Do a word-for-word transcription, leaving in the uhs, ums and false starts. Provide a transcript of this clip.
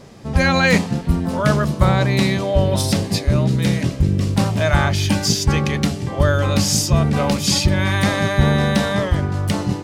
Deli, where everybody wants to tell me that I should stick it where the sun don't shine.